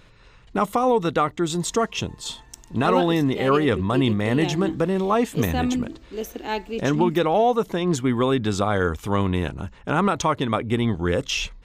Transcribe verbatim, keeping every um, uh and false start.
Now follow the doctor's instructions, not only in the area of money management, but in life management. And we'll get all the things we really desire thrown in. And I'm not talking about getting rich.